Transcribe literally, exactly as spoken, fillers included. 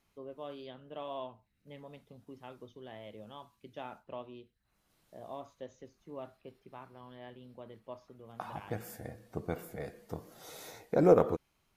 dove poi andrò nel momento in cui salgo sull'aereo, no? Che già trovi eh, hostess e steward che ti parlano nella lingua del posto dove andrai. Ah, perfetto, perfetto. E allora